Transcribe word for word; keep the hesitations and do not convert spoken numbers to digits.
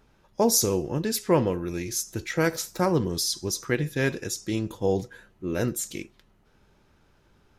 Also, on this promo release, the track's Thalamus was credited as being called "Landscape".